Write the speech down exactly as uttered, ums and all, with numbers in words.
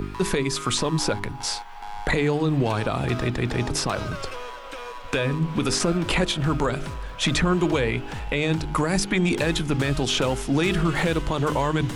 the face for some seconds, pale and wide-eyed and silent. Then, with a sudden catch in her breath, she turned away and, grasping the edge of the mantel shelf, laid her head upon her arm and